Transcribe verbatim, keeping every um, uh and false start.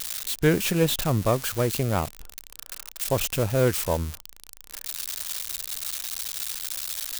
Spiritualist humbugs waking up. Foster heard from.